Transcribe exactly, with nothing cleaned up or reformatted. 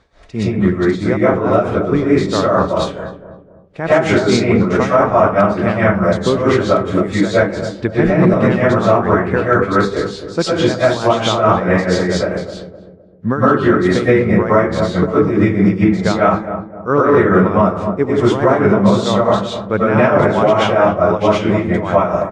Team debris to the upper left of the Fleeting Star cluster. Captures the scene with a tripod-mounted camera and exposures up to a few seconds, depending on the camera's operating characteristics, such as f-slash stop and X A settings. Mercury is fading in brightness and quickly leaving the evening sky. Earlier in the month, it was brighter than most stars, but now it is washed out by the blush of evening twilight.